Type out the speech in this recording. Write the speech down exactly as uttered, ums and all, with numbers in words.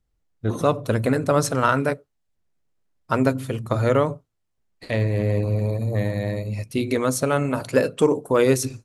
بالظبط. لكن انت مثلا عندك عندك في القاهرة، آه، هتيجي مثلا هتلاقي الطرق كويسة،